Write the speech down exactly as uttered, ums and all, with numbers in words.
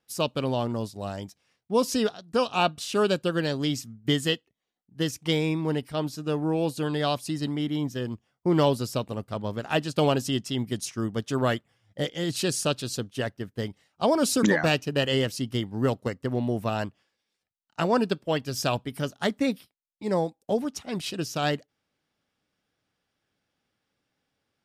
something along those lines. We'll see. They'll, I'm sure that they're going to at least visit this game when it comes to the rules during the offseason meetings, and who knows if something will come of it. I just don't want to see a team get screwed, but you're right. It's just such a subjective thing. I want to circle yeah. back to that A F C game real quick, then we'll move on. I wanted to point this out because I think, you know, overtime shit aside,